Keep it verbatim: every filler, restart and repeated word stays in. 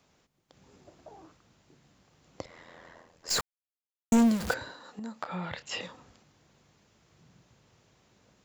сколько денег на карте